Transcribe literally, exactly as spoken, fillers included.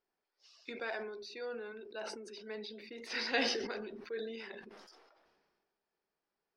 Über Emotionen lassen sich Menschen viel zu leicht manipulieren.